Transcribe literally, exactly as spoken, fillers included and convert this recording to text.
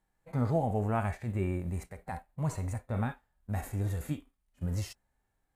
Un jour, on va vouloir acheter des, des spectacles. Moi, c'est exactement ma philosophie. Je me dis,